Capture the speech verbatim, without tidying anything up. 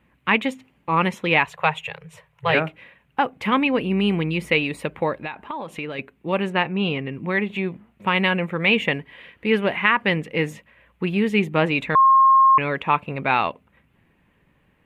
I just honestly ask questions. Like, yeah. oh, tell me what you mean when you say you support that policy. Like, what does that mean? And where did you find out information? Because what happens is we use these buzzy terms when we're talking about